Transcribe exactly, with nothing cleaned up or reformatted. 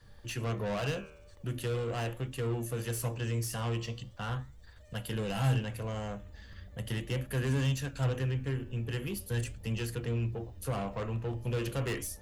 agora do que eu, a época que eu fazia só presencial e tinha que estar naquele horário, naquela, naquele tempo, porque às vezes a gente acaba tendo imprevisto, né? Tipo, tem dias que eu tenho um pouco, sei lá, eu acordo um pouco com dor de cabeça.